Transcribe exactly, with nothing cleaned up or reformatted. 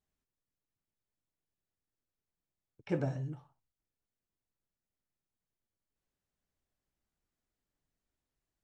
Che bello.